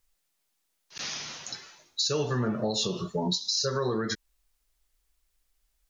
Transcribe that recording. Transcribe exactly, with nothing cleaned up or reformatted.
Silverman also performs several original